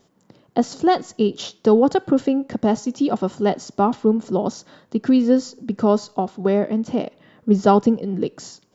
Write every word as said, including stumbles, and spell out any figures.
as flats age the waterproofing capacity of a flat's bathroom floors decreases because of wear and tear resulting in leaks